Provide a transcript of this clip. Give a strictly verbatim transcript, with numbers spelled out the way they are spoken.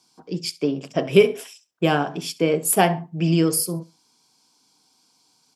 Hiç değil tabii. Ya işte sen biliyorsun